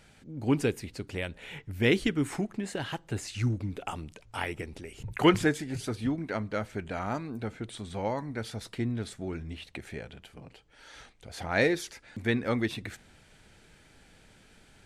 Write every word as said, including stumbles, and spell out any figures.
grundsätzlich zu klären. Welche Befugnisse hat das Jugendamt eigentlich? Grundsätzlich ist das Jugendamt dafür da, dafür zu sorgen, dass das Kindeswohl nicht gefährdet wird. Das heißt, wenn irgendwelche